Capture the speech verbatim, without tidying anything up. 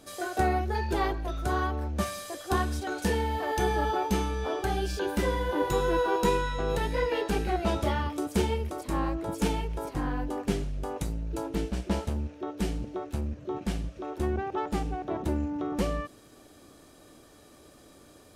The bird looked at the clock. The clock struck two. Away she flew. Hickory dickory dock, tick tock, tick tock.